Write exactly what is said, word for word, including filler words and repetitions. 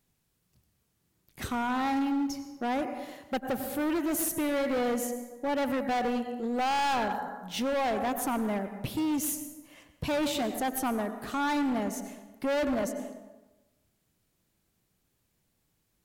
kind, right? But the fruit of the Spirit is, what, everybody? Love, joy, that's on there. Peace, patience, that's on there. Kindness, goodness.